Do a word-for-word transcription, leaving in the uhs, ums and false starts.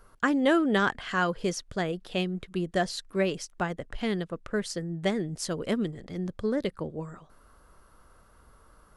I know not how his play came to be thus graced by the pen of a person then so eminent in the political world.